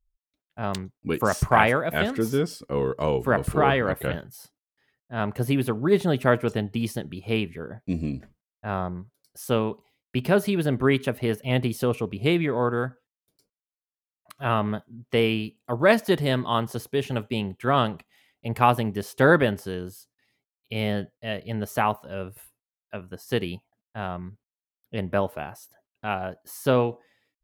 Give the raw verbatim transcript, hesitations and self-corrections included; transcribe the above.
um, Wait, for a prior af- offense. After this? Or oh, For before? a prior okay. offense. Because um, he was originally charged with indecent behavior. Mm-hmm. Um, so because he was in breach of his antisocial behavior order, um, they arrested him on suspicion of being drunk and causing disturbances in uh, in the south of of the city, um, in Belfast. Uh, so